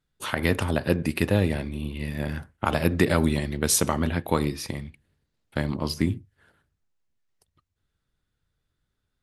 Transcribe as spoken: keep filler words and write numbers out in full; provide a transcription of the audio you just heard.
حاجات على قد كده يعني، آه، على قد قوي يعني، بس بعملها كويس يعني. فاهم قصدي؟